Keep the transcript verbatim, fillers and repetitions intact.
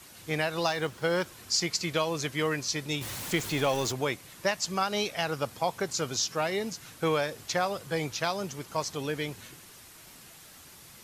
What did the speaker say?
In Adelaide or Perth, sixty dollars. If you're in Sydney, fifty dollars a week. That's money out of the pockets of Australians who are chal- being challenged with cost of living